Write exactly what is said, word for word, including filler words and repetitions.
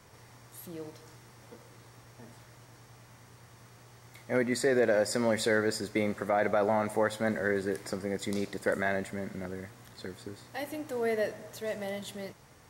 field. And would you say that a similar service is being provided by law enforcement, or is it something that's unique to threat management and other services? I think the way that threat management